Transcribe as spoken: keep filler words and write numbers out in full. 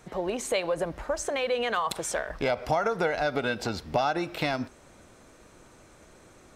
police say was impersonating an officer. Yeah, part of their evidence is body cam